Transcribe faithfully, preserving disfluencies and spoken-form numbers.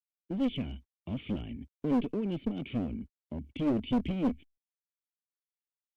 Sicher, offline und ohne Smartphone. Ob T O T P